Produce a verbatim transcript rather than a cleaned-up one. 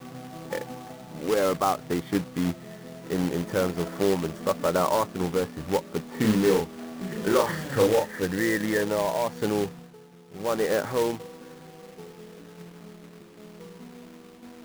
whereabouts they should be in, in terms of form and stuff like that. Arsenal versus Watford, two nil lost to Watford really, and uh, Arsenal won it at home.